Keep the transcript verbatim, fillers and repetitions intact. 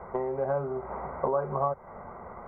And it has a light behind.